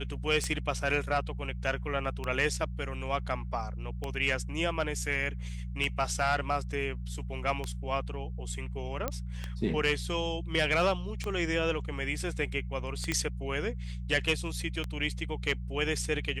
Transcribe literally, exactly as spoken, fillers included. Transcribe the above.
Tú puedes ir pasar el rato, conectar con la naturaleza, pero no acampar. No podrías ni amanecer ni pasar más de, supongamos, cuatro o cinco horas. Sí. Por eso me agrada mucho la idea de lo que me dices de que Ecuador sí se puede, ya que es un sitio turístico que puede ser que yo